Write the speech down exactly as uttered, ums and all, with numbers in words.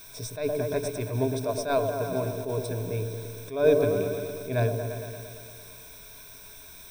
to stay competitive amongst ourselves, but more importantly, globally. You know,